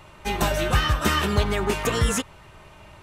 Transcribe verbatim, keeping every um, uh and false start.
And when they're with Daisy.